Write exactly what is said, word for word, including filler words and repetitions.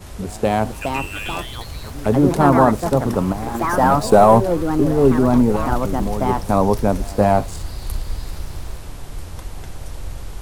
The staff. The staff. I, I do, do kind of a lot of stuff with the Mac. Excel. Excel. I didn't really do any of that. Kind of looking at the stats. Kind of looking at the stats.